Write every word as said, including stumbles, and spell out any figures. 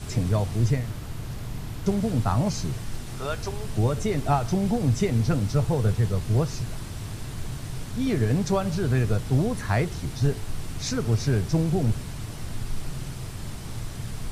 请教胡先生，中共党史和中国建啊中共建政之后的这个国史啊，一人专制的这个独裁体制，是不是中共